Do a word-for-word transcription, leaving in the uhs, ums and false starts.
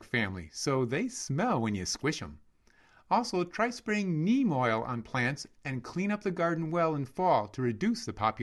family, so they smell when you squish them. Also, try spraying neem oil on plants and clean up the garden well in fall to reduce the population.